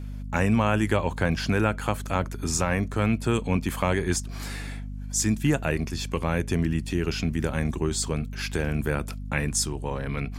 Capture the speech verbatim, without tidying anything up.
einmaliger, auch kein schneller Kraftakt sein könnte. Und die Frage ist, sind wir eigentlich bereit, dem Militärischen wieder einen größeren Stellenwert einzuräumen?